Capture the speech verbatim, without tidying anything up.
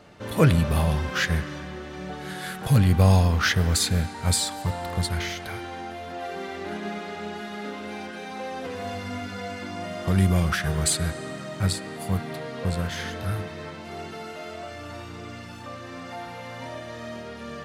پلی باشه، پلی باشه واسه از خود گذشتن، پلی باشه واسه از خود گذشتن.